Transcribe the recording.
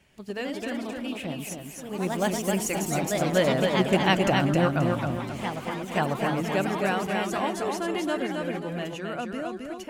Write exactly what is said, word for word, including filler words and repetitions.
Well, to those terminal patients with less than six months to live who can act on their own, California's Governor Brown has also signed another notable measure, a bill protecting